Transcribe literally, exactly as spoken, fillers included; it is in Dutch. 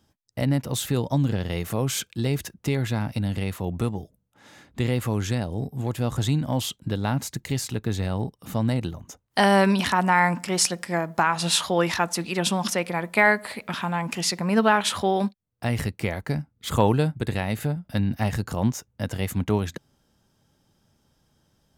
En net als veel andere revo's leeft Teersa in een revo-bubbel. De revo-zeil wordt wel gezien als de laatste christelijke zeil van Nederland. Um, je gaat naar een christelijke basisschool. Je gaat natuurlijk iedere zondag twee keer naar de kerk. We gaan naar een christelijke middelbare school. Eigen kerken, scholen, bedrijven, een eigen krant, het Reformatorisch